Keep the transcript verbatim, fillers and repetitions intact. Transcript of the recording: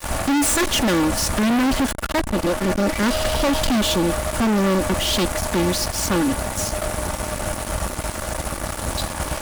In such moves, I might have copied it with an apt quotation from one of Shakespeare's sonnets.